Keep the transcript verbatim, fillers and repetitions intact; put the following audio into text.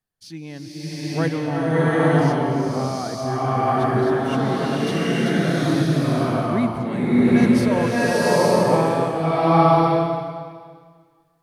seeing right along. Uh, if you're watching this, I'm sure you're going to tune into the uh, replay. And then so. Uh,